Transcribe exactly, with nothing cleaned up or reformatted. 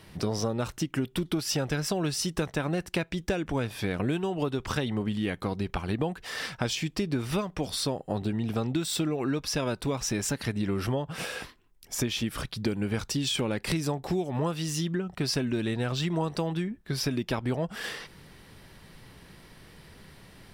Dans un article tout aussi intéressant, le site internet capital point f r, le nombre de prêts immobiliers accordés par les banques a chuté de vingt pour cent en deux mille vingt-deux selon l'Observatoire C S A Crédit Logement. Ces chiffres qui donnent le vertige sur la crise en cours, moins visible que celle de l'énergie, moins tendue que celle des carburants.